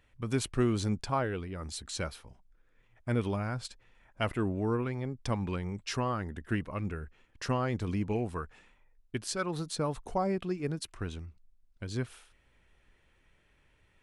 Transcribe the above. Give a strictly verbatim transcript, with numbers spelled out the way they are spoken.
But this proves entirely unsuccessful. And at last, after whirling and tumbling, trying to creep under, trying to leap over, it settles itself quietly in its prison, as if